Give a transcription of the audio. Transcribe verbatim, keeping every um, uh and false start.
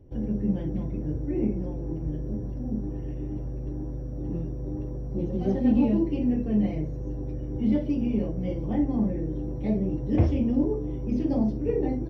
Depuis maintenant qu'ils ne peuvent plus, ils ont tout. Il y a beaucoup qui le connaissent. Plusieurs figures, mais vraiment le quadrille de chez nous, ils se dansent plus maintenant.